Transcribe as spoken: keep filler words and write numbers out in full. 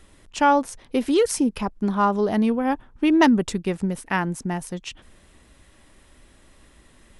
Charles, if you see Captain Harville anywhere, remember to give Miss Anne's message.